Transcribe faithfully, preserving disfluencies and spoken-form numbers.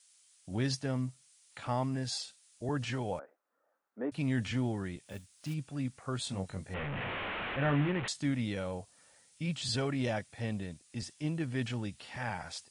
wisdom, calmness, or joy, making your jewelry a deeply personal companion. In our Munich studio, each zodiac pendant is individually cast